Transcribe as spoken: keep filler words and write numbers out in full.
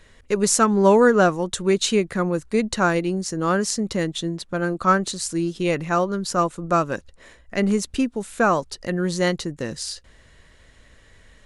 It was some lower level to which he had come with good tidings and honest intentions, but unconsciously he had held himself above it, and his people felt and resented this.